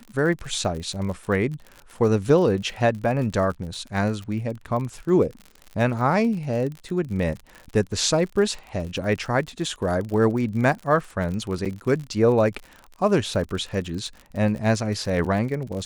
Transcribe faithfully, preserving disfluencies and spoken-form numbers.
very precise, I'm afraid, for the village had been in darkness as we had come through it, and I had to admit that the cypress hedge I tried to describe where we'd met our friends was a good deal like other cypress hedges, and as I say, Rangan was